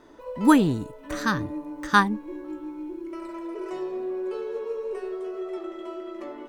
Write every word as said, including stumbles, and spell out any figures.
为探勘。